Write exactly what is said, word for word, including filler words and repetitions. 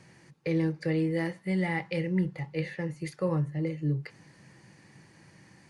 En la actualidad de la ermita es Francisco González Luque.